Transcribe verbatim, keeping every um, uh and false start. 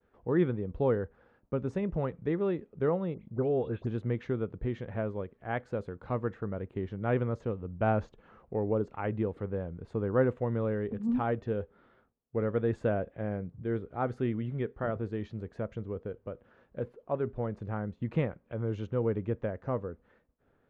or even the employer. But at the same point, they really, their only goal is to just make sure that the patient has like access or coverage for medication, not even necessarily the best or what is ideal for them. So they write a formulary, mm-hmm. it's tied to whatever they set, and there's obviously you can get prior authorizations, exceptions with it, but at other points in times you can't, and there's just no way to get that covered.